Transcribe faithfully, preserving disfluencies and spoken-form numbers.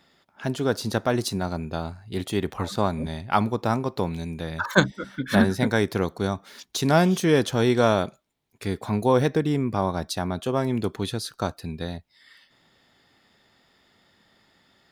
한 주가 진짜 빨리 지나간다. 일주일이 벌써 왔네. 아무것도 한 것도 없는데 라는 생각이 들었고요. 지난주에 저희가 그 광고해 드린 바와 같이 아마 쪼방님도 보셨을 것 같은데